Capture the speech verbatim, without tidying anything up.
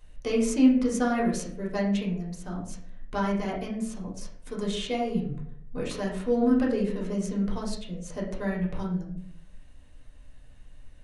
They seemed desirous of revenging themselves by their insults for the shame which their former belief of his impostures had thrown upon them.